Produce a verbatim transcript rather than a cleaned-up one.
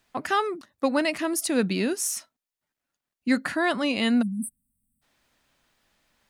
outcome. But when it comes to abuse, you're currently in the